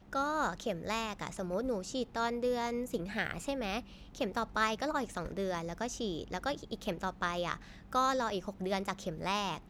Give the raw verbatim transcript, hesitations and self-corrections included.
ก็เข็มแรกอะสมมติหนูฉีดตอนเดือนสิงหาใช่ไหมเข็มต่อไปก็รออีกสองเดือนแล้วก็ฉีดแล้วก็อีกเข็มต่อไปอะก็รออีกหกเดือนจากเข็มแรก